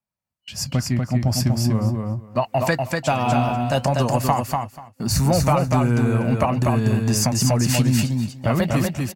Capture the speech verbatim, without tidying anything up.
Je sais pas, qu'en pensez-vous euh... bon, En fait, en fait t'attends de refrain. Souvent, on parle de, on parle de, de, de sentiments, le feeling. En fait, le